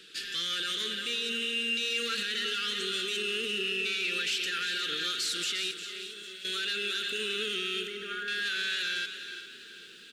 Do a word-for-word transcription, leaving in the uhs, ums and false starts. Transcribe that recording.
قال رب إني وهن العظم مني واشتعل الرأس شيئا ولم أكن